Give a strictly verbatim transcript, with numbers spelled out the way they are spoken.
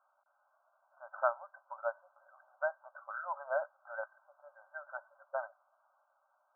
Les travaux topographiques sous les vastes lauréats de la Société de géographie de Paris.